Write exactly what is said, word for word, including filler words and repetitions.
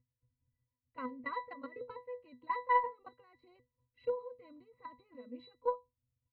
કાંતા, તમારી પાસે કેટલા સારા રમકડાં છે. શું હું તેમની સાથે રમી શકું?